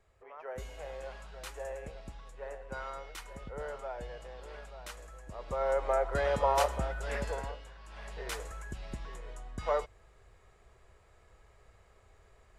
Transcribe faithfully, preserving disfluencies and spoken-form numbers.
We Drake, Cam, Jay, Jay Don, everybody. My bird, my grandma, my grandma. Yeah.